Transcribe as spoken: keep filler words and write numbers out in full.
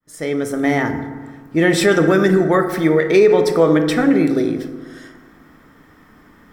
same as a man. You'd ensure the women who work for you are able to go on maternity leave